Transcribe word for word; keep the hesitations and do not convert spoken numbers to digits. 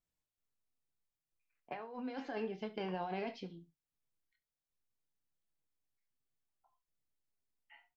É o meu sangue, certeza, é o negativo.